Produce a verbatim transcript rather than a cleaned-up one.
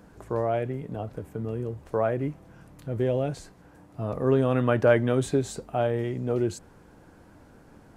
variety, not the familial variety of A L S. Uh, early on in my diagnosis, I noticed